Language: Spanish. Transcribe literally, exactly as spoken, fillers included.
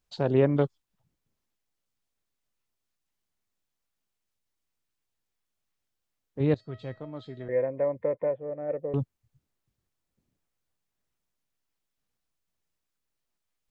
saliendo. Y escuché como si le hubieran dado un totazo a un árbol.